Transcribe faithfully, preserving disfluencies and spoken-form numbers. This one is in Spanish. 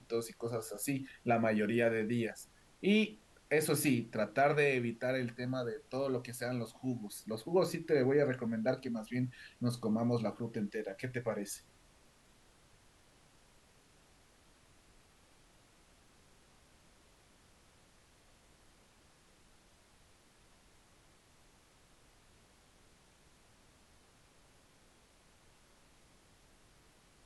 y cosas así, la mayoría de días. Y eso sí, tratar de evitar el tema de todo lo que sean los jugos. Los jugos sí te voy a recomendar que más bien nos comamos la fruta entera. ¿Qué te parece?